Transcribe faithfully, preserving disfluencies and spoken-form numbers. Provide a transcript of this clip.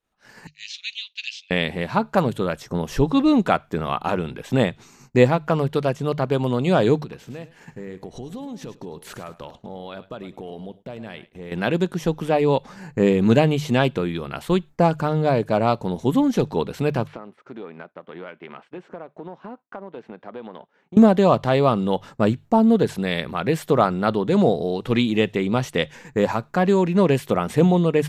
それによってですね、ハッカの人たち、この食文化っていうのはあるんですね。で、ハッカの人たちの食べ物にはよくですね、えー、こう保存食を使うと、やっぱりこうもったいない、えー、なるべく食材を、えー、無駄にしないというような、そういった考えから、この保存食をですね、たくさん作るようになったと言われています。ですから、このハッカのですね、食べ物、今では台湾の、まあ、一般のですね、まあ、レストランなどでも取り入れていまして、えー、ハッカ料理のレストラン、専門のレストラン